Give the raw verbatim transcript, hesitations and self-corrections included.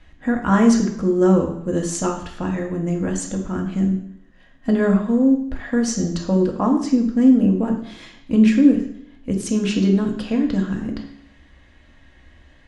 Her eyes would glow with a soft fire when they rested upon him, and her whole person told all too plainly what, in truth, it seemed she did not care to hide.